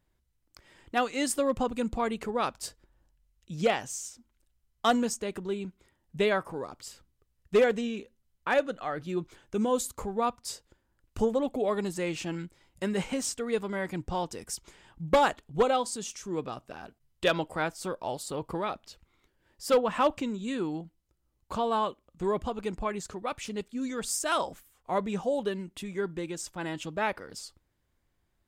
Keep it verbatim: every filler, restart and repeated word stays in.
Now, is the Republican Party corrupt? Yes. Unmistakably, they are corrupt. They are the, I would argue, the most corrupt political organization in the history of American politics. But what else is true about that? Democrats are also corrupt. So how can you call out the Republican Party's corruption if you yourself are beholden to your biggest financial backers?